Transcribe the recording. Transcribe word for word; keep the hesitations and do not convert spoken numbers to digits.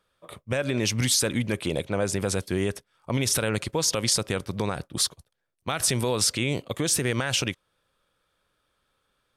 Berlin és Brüsszel ügynökének nevezni vezetőjét, a miniszterelnöki posztra visszatért a Donald Tuskot. Marcin Wolski, a köztévé második